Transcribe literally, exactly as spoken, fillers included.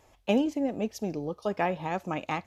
anything that makes me look like I have my act